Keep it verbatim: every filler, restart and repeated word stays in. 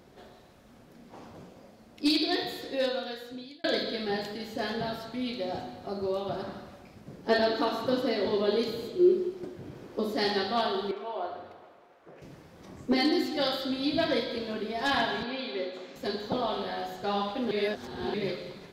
Idrettsøvere smiler ikke mens de sender spydet av gårde, eller kaster seg over listen og sender ballen i mål. Mennesker smiler ikke når de er i livets sentrale skapende øyeblikk.